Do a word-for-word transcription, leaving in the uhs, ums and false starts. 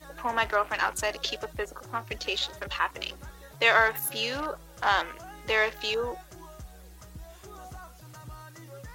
pull my girlfriend outside to keep a physical confrontation from happening. There are a few, um, there are a few